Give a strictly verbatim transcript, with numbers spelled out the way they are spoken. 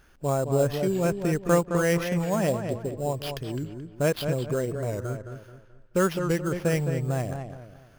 Why, bless you, let the appropriation lag if it wants to. That's no great matter. There's a bigger thing than that.